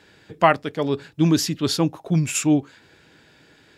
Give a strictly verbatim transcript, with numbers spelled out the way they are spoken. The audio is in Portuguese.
parte daquela, de uma situação que começou